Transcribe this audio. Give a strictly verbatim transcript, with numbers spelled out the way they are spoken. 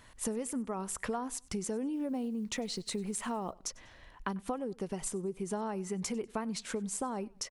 So Isumbras clasped his only remaining treasure to his heart, and followed the vessel with his eyes until it vanished from sight.